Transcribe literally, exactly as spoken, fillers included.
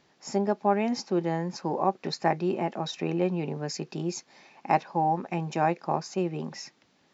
Singaporean students who opt to study at Australian universities at home enjoy cost savings